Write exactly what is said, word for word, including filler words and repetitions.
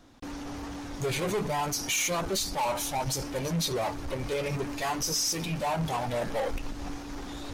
The riverband's sharpest part forms a peninsula containing the Kansas City Downtown Airport.